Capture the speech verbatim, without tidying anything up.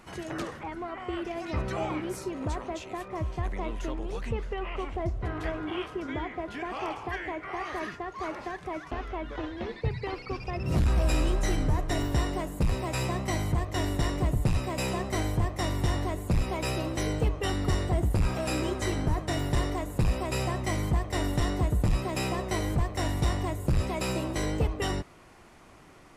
Ele é mó piranha, ele te bota, saca, saca, sem nem ter preocupação. Ele te bota, saca, saca, saca, saca, saca, saca, sem nem ter preocupação. Ele te bota, saca, saca, saca, saca, saca, saca, saca, saca, saca, saca, sem nem ter preocupação. Ele te bota, saca, saca, saca, saca, saca, saca, saca, saca, saca, saca, sem nem ter preocupação.